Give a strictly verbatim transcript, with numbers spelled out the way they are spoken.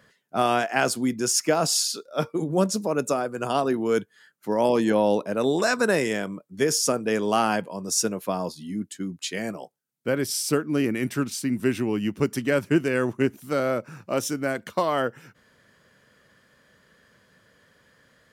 uh, as we discuss uh, Once Upon a Time in Hollywood for all y'all at eleven a.m. this Sunday live on the Cinephiles YouTube channel. That is certainly an interesting visual you put together there with uh, us in that car.